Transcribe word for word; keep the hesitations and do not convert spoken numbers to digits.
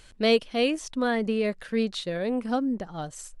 Make haste, my dear creature, and come to us.